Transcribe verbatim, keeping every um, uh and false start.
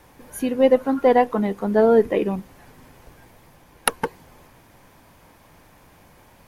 Sirve de frontera con el condado de Tyrone.